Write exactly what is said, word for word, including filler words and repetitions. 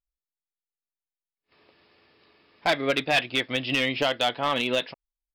Hi everybody, Patrick here from Engineering Shock dot com and Electronics.